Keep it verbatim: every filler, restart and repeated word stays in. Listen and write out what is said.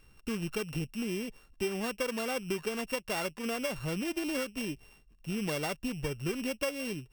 तू विकत घेतली तेव्हा तर मला दुकानाच्या कारकुनानं हमी दिली होती की मला ती बदलून घेता येईल.